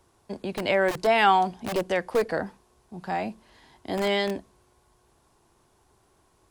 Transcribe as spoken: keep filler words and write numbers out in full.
you can arrow down and get there quicker, okay? And then